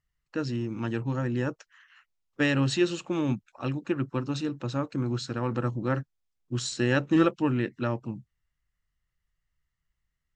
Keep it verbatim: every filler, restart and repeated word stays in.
y mayor jugabilidad. Pero sí, eso es como algo que recuerdo así del pasado que me gustaría volver a jugar. ¿Usted ha tenido la, probli- la,